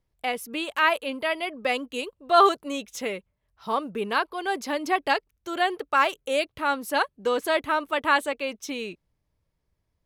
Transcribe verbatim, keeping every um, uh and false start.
SBI. Internet banking बहुत नीक छै। हम बिना कोनो झंझटक तुरन्त पाइ एक ठामसँ दोसर ठाम पठा सकैत छी।